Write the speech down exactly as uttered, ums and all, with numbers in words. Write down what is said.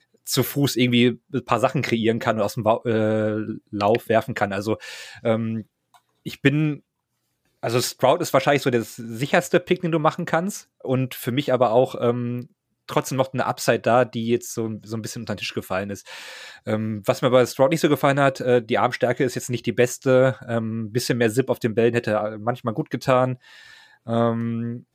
zu Fuß irgendwie ein paar Sachen kreieren kann und aus dem äh, Lauf werfen kann. Also ähm, ich bin, also Stroud ist wahrscheinlich so der sicherste Pick, den du machen kannst und für mich aber auch ähm, trotzdem noch eine Upside da, die jetzt so, so ein bisschen unter den Tisch gefallen ist. Ähm, was mir bei Stroud nicht so gefallen hat, äh, die Armstärke ist jetzt nicht die beste, ein ähm, bisschen mehr Zip auf den Bällen hätte manchmal gut getan. Ähm,